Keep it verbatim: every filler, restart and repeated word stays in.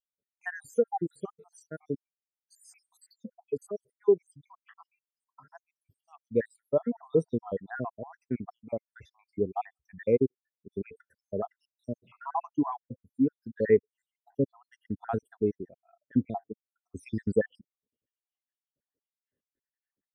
And it's still on the surface, it's so cool to do it. Yes, so I'm going to listen right now. I want you to invite that person into your life today. So how do I want to feel today? I think I want to positively uh, impact the seasons that